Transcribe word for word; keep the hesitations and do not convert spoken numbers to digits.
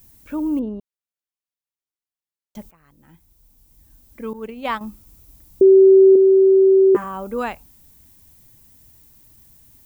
พรุ่งนี้ราชการนะรู้หรือยังดาวด้วย